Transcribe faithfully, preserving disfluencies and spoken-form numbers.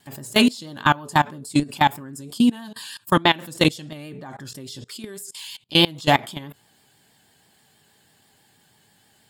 manifestation, I will tap into Catherine Zankina from Manifestation Babe, Doctor Stacia Pierce, and Jack Canfield.